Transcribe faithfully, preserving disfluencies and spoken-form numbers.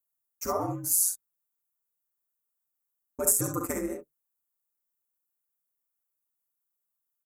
drums. Let's duplicate it.